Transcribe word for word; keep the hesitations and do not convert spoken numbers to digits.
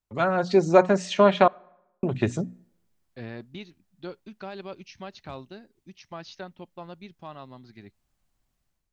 Ben açıkçası zaten siz şu an şampiyon mu kesin? Ee, bir dö- galiba üç maç kaldı. Üç maçtan toplamda bir puan almamız gerekiyor.